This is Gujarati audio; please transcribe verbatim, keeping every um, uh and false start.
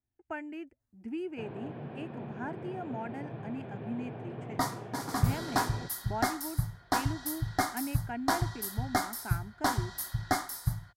પંડિત દ્વિવેદી એક ભારતીય મોડલ અને અભિનેત્રી છે, જેમણે બોલિવૂડ, તેલુગુ અને કન્નડ ફિલ્મોમાં કામ કર્યું છે.